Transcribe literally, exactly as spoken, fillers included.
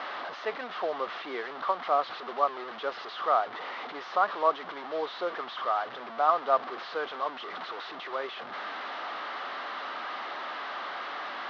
A second form of fear, in contrast to the one we have just described, is psychologically more circumscribed and bound up with certain objects or situations.